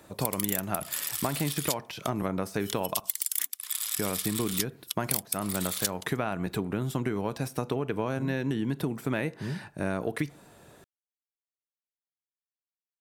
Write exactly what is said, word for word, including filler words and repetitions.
Jag tar dem igen här. Man kan ju såklart använda sig av att göra sin budget. Man kan också använda sig av kuvertmetoden som du har testat då. Det var en mm. ny metod för mig. Mm. Och